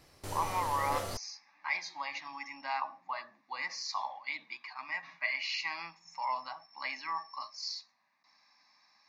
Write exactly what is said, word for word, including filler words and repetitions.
Pomerantz isolation within the webway saw it become a passion for the pleasure class.